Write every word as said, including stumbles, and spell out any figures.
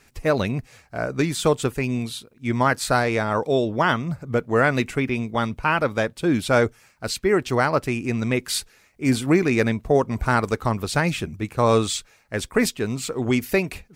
telling. Uh, these sorts of things you might say are all one, but we're only treating one part of that too. So a spirituality in the mix is really an important part of the conversation, because as Christians, we think